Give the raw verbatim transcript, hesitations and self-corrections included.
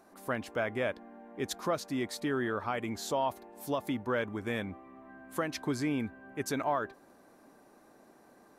French baguette, its crusty exterior hiding soft, fluffy bread within. French cuisine, it's an art.